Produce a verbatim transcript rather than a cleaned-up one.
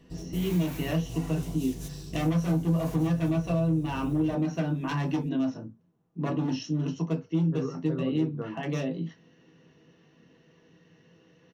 دي ما فيهاش سكر كتير، يعني مثلا تبقى كنافه مثلا معموله مثلا معاها جبنه مثلا، برضو مش من السكر كتير بس حلوة تبقى حلوة ايه جدا. حاجه